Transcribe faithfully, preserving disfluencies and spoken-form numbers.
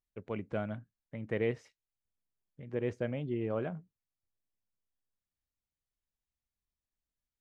metropolitana. Tem interesse? Tem interesse também de olhar?